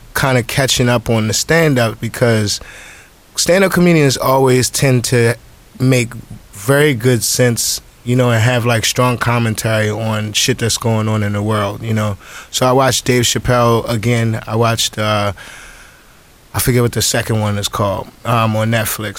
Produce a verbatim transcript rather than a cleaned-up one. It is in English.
kind of catching up on the stand-up, because stand-up comedians always tend to make very good sense, you know, and have like strong commentary on shit that's going on in the world, you know. So I watched Dave Chappelle again. I watched, uh, I forget what the second one is called, um, on Netflix.